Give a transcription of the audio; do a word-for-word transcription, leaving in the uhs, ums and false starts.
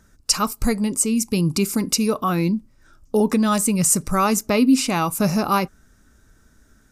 tough pregnancies being different to your own, organising a surprise baby shower for her I